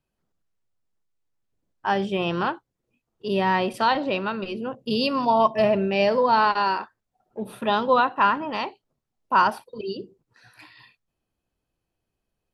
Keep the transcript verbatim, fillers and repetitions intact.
a gema, e aí só a gema mesmo, e mo- é, melo a, o frango ou a carne, né? Passo ali.